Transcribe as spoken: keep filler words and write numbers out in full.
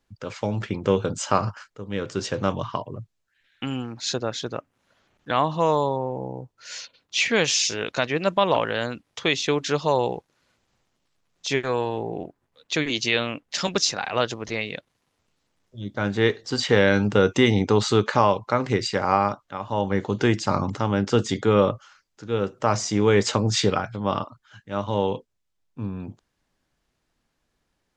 的风评都很差，都没有之前那么好了。嗯，是的，是的。然后确实感觉那帮老人退休之后就就已经撑不起来了。这部电影，你感觉之前的电影都是靠钢铁侠，然后美国队长他们这几个这个大 C 位撑起来的嘛，然后嗯，